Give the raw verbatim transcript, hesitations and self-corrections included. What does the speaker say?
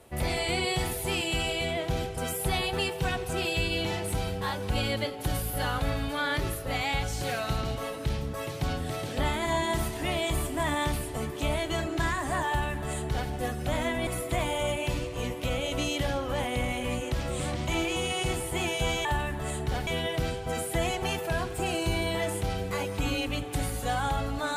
This year, to save me from tears, I'll give it to someone special. Last Christmas I gave you my heart, but the very day you gave it away. This year, to save me from tears, I give it to someone.